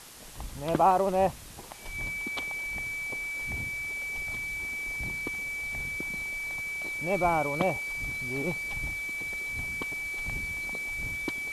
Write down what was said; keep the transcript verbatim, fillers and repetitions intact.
Ne baru ne. Ne baru ne. Di.